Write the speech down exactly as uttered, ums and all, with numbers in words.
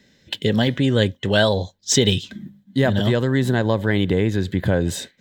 It might be like Dwell City. Yeah, but know? the other reason I love Rainy Days is because